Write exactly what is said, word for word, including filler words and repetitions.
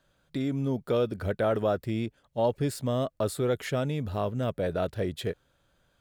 ટીમનું કદ ઘટાડવાથી ઓફિસમાં અસુરક્ષાની ભાવના પેદા થઈ છે.